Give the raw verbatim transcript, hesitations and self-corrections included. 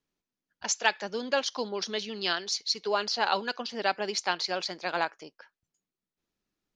Es tracta d'un dels cúmuls més llunyans, situant-se a una considerable distància del centre galàctic.